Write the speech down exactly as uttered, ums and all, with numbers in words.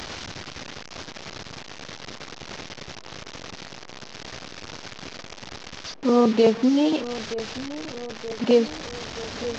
So give me, give